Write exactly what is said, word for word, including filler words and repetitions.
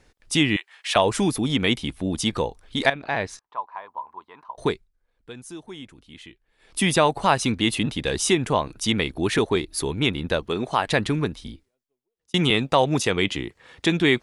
近日，少数族裔媒体服务机构 E M S 召开网络研讨会，本次会议主题是聚焦跨性别群体的现状及美国社会所面临的文化战争问题。今年到目前为止，针对